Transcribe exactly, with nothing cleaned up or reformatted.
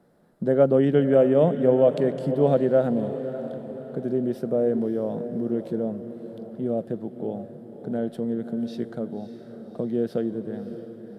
내가 너희를 위하여 여호와께 기도하리라 하매 그들이 미스바에 모여 물을 길어 여호와 앞에 붓고 그날 종일 금식하고 거기에서 이르되